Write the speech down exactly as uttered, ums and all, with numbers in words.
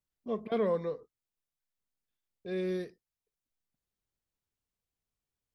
No, claro, no. eh,